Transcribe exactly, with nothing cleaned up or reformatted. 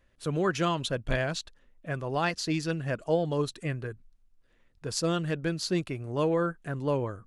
Some more joms had passed, and the light season had almost ended. The sun had been sinking lower and lower.